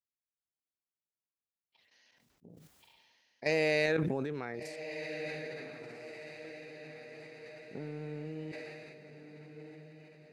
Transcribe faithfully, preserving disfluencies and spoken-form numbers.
É bom demais. Hum.